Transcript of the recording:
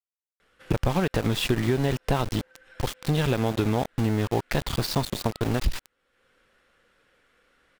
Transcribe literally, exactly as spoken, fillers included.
La parole est à Monsieur Lionel Tardy, pour soutenir l'amendement numéro quatre cent soixante-neuf.